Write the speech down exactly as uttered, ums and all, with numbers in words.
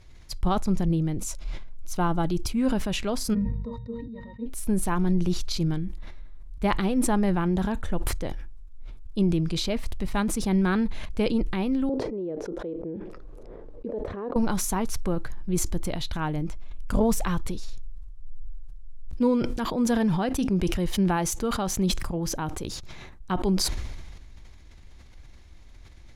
Transportunternehmens. Zwar war die Türe verschlossen, doch durch ihre Ritzen sah man Licht schimmern. Der einsame Wanderer klopfte. In dem Geschäft befand sich ein Mann, der ihn einlud, näher zu treten. »Übertragung aus Salzburg«, wisperte er strahlend. »Großartig!« Nun, nach unseren heutigen Begriffen war es durchaus nicht großartig. Ab und